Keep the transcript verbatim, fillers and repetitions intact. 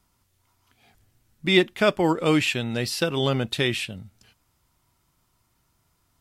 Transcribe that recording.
Be it cup or ocean, they set a limitation.